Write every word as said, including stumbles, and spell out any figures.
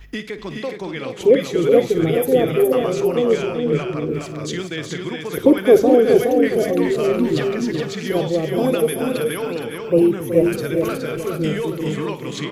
Y que contó con el auspicio de la Hostería Piedra Amazónica, la participación de este grupo de jóvenes fue exitosa, ya que se consiguió una medalla de oro, una medalla de plata y otros logros.